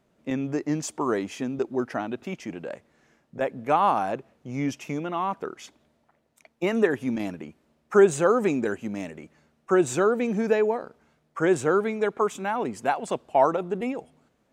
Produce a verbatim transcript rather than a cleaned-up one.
in the inspiration that we're trying to teach you today. That God used human authors in their humanity, preserving their humanity, preserving who they were, preserving their personalities. That was a part of the deal.